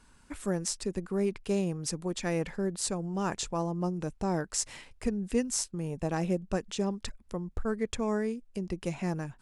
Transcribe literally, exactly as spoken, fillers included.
Reference to the great games of which I had heard so much while among the Tharks convinced me that I had but jumped from purgatory into Gehenna.